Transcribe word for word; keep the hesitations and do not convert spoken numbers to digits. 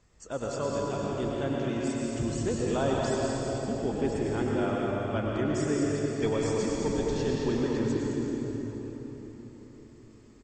Other Southern African countries to save lives, people facing hunger. Van Diem said there was stiff competition for emergency